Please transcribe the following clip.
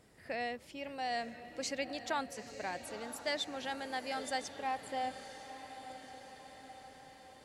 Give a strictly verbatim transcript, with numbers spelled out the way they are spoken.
firmy pośredniczących w pracy, więc też możemy nawiązać pracę